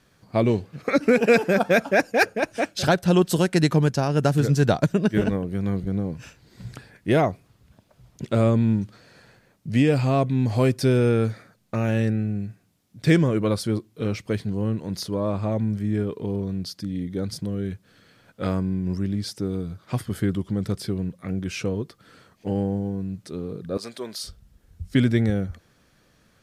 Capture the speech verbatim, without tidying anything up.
Hallo. Schreibt Hallo zurück in die Kommentare, dafür ja, sind sie da. Genau, genau, genau. Ja, ähm, wir haben heute ein Thema, über das wir äh, sprechen wollen. Und zwar haben wir uns die ganz neu ähm, releaste Haftbefehl-Dokumentation angeschaut. Und äh, da sind uns viele Dinge